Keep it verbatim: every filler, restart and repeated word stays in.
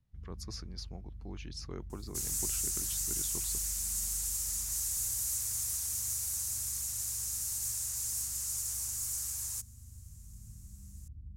Процессы не смогут получить в свое пользование большее количество ресурсов.